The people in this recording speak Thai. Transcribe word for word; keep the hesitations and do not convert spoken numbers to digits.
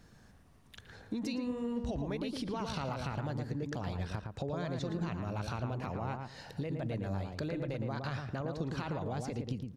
จริงๆผมไม่ได้คิดว่าราคาน้ำมันจะขึ้นได้ไกลนะครับเพราะว่าในช่วงที่ผ่านมาราคาน้ำมันถามว่าเล่นประเด็นอะไรก็เล่นประเด็นว่าอ่ะนักลงทุนคาดหวังว่าเศรษฐกิจ